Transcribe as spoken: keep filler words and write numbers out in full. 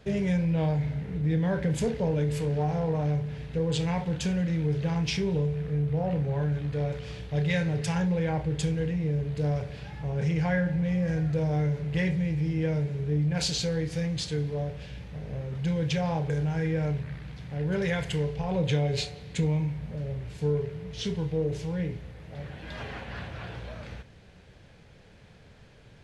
Being in uh, the American Football League for a while, uh, there was an opportunity with Don Shula in Baltimore, and uh, again, a timely opportunity, and uh, uh, he hired me and uh, gave me the, uh, the necessary things to uh, uh, do a job, and I, uh, I really have to apologize to him uh, for Super Bowl three.